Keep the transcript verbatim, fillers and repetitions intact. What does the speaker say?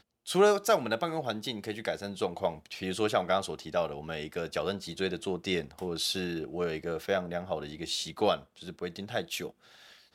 除了在我们的办公环境可以去改善状况，比如说像我刚刚所提到的，我们有一个矫正脊椎的坐垫，或者是我有一个非常良好的一个习惯，就是不会盯太久。